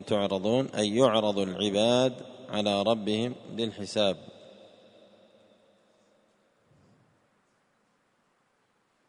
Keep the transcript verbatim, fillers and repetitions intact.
تعرضون أي يعرض العباد على ربهم للحساب.